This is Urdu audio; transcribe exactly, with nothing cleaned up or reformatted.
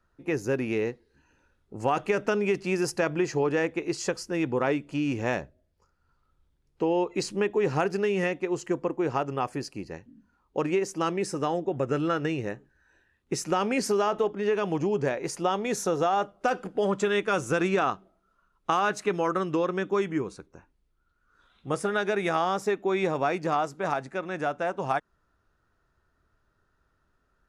کے ذریعے واقعتاً یہ چیز اسٹیبلش ہو جائے کہ اس شخص نے یہ برائی کی ہے تو اس میں کوئی حرج نہیں ہے کہ اس کے اوپر کوئی حد نافذ کی جائے. اور یہ اسلامی سزاؤں کو بدلنا نہیں ہے. اسلامی سزا تو اپنی جگہ موجود ہے. اسلامی سزا تک پہنچنے کا ذریعہ آج کے ماڈرن دور میں کوئی بھی ہو سکتا ہے. مثلا اگر یہاں سے کوئی ہوائی جہاز پہ حج کرنے جاتا ہے تو حج